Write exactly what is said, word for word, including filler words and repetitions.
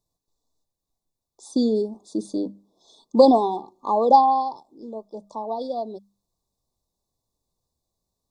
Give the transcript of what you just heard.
Sí, sí, sí. Bueno, ahora lo que está guay es